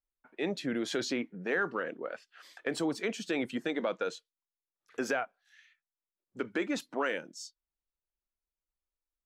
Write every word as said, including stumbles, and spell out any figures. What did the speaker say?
into to associate their brand with. And so what's interesting, if you think about this, is that the biggest brands